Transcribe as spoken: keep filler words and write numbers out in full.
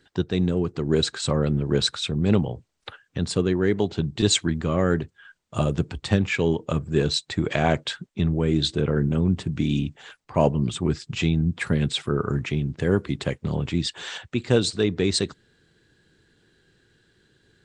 that they know what the risks are and the risks are minimal. And so they were able to disregard uh, the potential of this to act in ways that are known to be problems with gene transfer or gene therapy technologies, because they basically